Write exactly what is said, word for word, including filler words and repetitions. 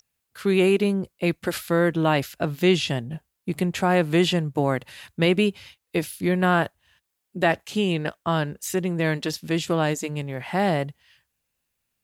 creating a preferred life, a vision. You can try a vision board. Maybe if you're not that keen on sitting there and just visualizing in your head,